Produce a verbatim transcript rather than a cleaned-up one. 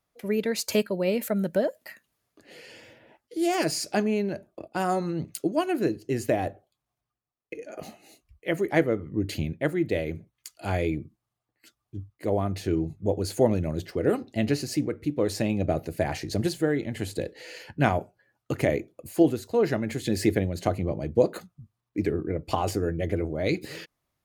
readers take away from the book? Yes. I mean, um, one of it is that every I have a routine. Every day I go on to what was formerly known as Twitter, and just to see what people are saying about the fasces. I'm just very interested. Now, okay, full disclosure, I'm interested to see if anyone's talking about my book, either in a positive or negative way.